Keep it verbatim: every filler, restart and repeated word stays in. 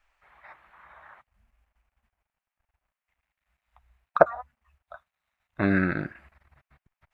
かうん。